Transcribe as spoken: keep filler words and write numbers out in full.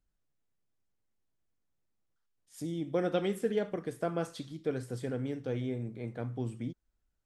Sí, bueno, también sería porque está más chiquito el estacionamiento ahí en, en Campus B.